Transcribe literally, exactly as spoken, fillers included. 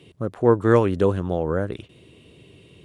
My poor girl, you know him already.